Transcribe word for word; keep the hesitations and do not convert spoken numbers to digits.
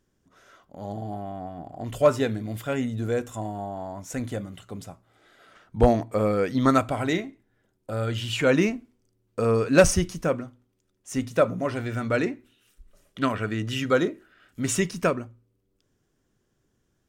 en, en troisième, et mon frère, il devait être en cinquième, un truc comme ça. Bon, euh, il m'en a parlé, euh, j'y suis allé, euh, là, c'est équitable. C'est équitable. Moi, j'avais vingt balais, non, j'avais dix-huit balais, mais c'est équitable.